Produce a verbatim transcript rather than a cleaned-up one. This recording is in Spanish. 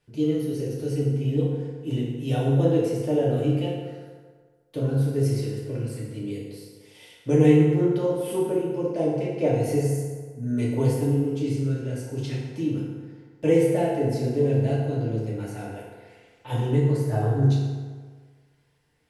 tienen su sexto sentido y, le- y aun cuando exista la lógica, toman sus decisiones por los sentimientos. Bueno, hay un punto súper importante que a veces me cuesta a mí muchísimo, es la escucha activa. Presta atención de verdad cuando los demás hablan. A mí me costaba mucho.